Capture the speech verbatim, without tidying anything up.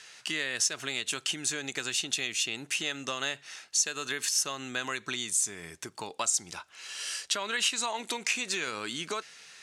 기에 샘플링했죠. 김소연님께서 신청해 주신 피엠던의 Set Adrift on Memory Please 듣고 왔습니다. 자, 오늘의 시사 엉뚱 퀴즈. 이것